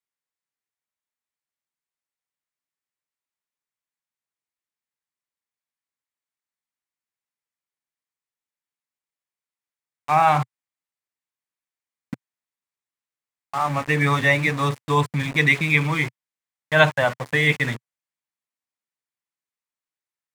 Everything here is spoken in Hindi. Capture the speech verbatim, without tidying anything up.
हाँ हाँ, मज़े भी हो जाएँगे, दोस्त दोस्त मिलके देखेंगे मूवी। क्या लगता है आपको, सही है कि नहीं?